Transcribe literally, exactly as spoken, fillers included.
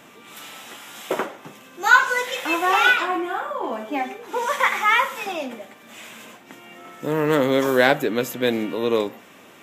Mom, look at the rat. I know. Here. What happened? I don't know. Whoever wrapped it must have been a little